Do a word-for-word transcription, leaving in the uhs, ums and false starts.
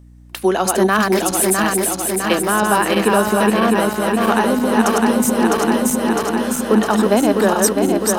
Wohl aus der Nachkriegszeit. Emma war ein geläufiger Name, vor allem und auch wenn er Girls wuchs,